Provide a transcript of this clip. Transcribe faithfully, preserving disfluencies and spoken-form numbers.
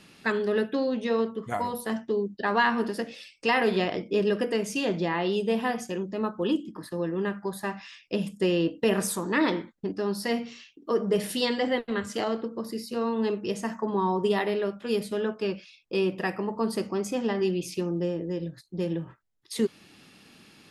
buscando lo tuyo, tus Claro. cosas, tu trabajo. Entonces, claro, ya es lo que te decía, ya ahí deja de ser un tema político, se vuelve una cosa este, personal. Entonces, o- defiendes demasiado tu posición, empiezas como a odiar el otro y eso es lo que eh, trae como consecuencia es la división de, de los, de los ciudadanos.